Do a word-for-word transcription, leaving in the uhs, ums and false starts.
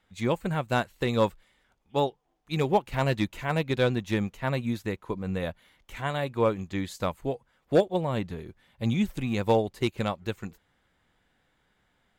you often have that thing of, well, you know, what can I do? Can I go down the gym? Can I use the equipment there? Can I go out and do stuff? What what will I do? And you three have all taken up different